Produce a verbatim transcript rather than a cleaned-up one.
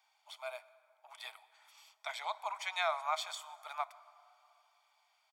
v smere úderu. Takže odporúčania naše sú pre nás